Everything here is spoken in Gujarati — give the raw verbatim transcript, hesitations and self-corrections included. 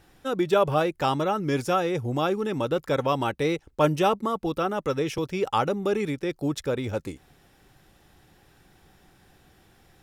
તેના બીજા ભાઈ કામરાન મિર્ઝાએ હુમાયુને મદદ કરવા માટે પંજાબમાં પોતાના પ્રદેશોથી આડંબરી રીતે કૂચ કરી હતી.